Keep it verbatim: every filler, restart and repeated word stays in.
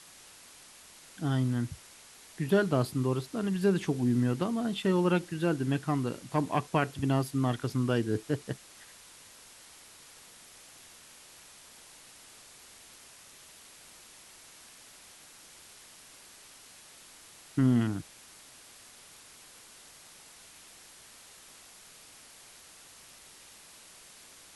Aynen. Güzeldi aslında orası da. Hani bize de çok uyumuyordu ama şey olarak güzeldi. Mekan da tam AK Parti binasının arkasındaydı. Hmm.